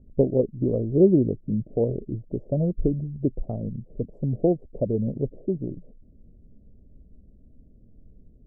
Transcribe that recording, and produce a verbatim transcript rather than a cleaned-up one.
But what you are really looking for is the center page of the Times with some holes cut in it with scissors.